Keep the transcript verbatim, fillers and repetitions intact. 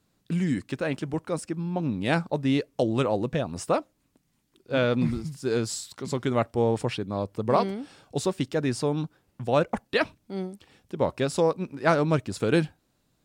luket jeg egentlig bort ganske mange av de aller, aller peneste. Um, som kunne vært på forsiden av et blad. Mm. Og så fikk jeg de som var artige mm. tilbake. Så jeg er jo markedsfører.